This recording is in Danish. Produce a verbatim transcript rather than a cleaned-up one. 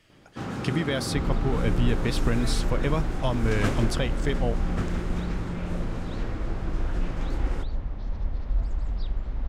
Kan vi være sikre på, at vi er best friends forever om, øh, om tre til fem år?